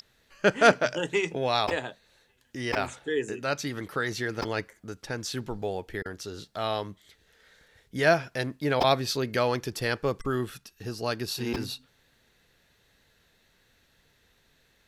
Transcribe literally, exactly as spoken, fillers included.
Wow. Yeah. Yeah. That's crazy. That's even crazier than like the ten Super Bowl appearances. Um, yeah. And, you know, obviously going to Tampa proved his legacy mm-hmm. is